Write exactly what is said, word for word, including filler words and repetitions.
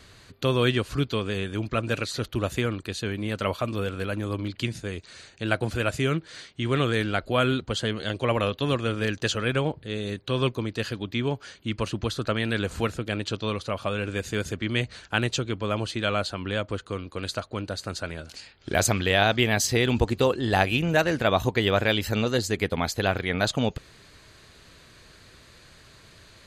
Todo ello fruto de, de un plan de reestructuración que se venía trabajando desde el año dos mil quince en la Confederación y bueno, de la cual pues han colaborado todos, desde el tesorero, eh, todo el comité ejecutivo y por supuesto también el esfuerzo que han hecho todos los trabajadores de C O E Cepyme han hecho que podamos ir a la Asamblea pues con, con estas cuentas tan saneadas. La Asamblea viene a ser un poquito la guinda del trabajo que llevas realizando desde que tomaste las riendas como